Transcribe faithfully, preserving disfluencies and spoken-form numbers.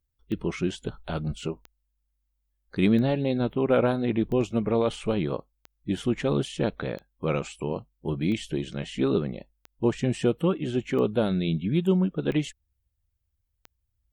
и пушистых агнцев. Криминальная натура рано или поздно брала свое, и случалось всякое – воровство, убийство, изнасилование, в общем, все то, из-за чего данные индивидуумы подались